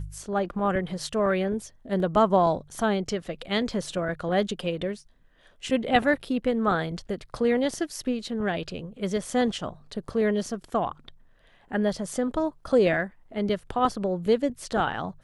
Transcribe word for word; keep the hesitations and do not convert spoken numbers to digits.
Scientists, like modern historians, and above all, scientific and historical educators, should ever keep in mind that clearness of speech and writing is essential to clearness of thought, and that a simple, clear, and if possible vivid style